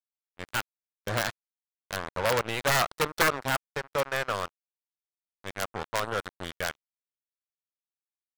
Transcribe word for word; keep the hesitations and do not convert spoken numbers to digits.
นะครับนะฮะแต่ว่าวันนี้ก็เจ้มจนครับเจ้มจนแน่นอนนะครับหัวข้อที่เราจะคุยกัน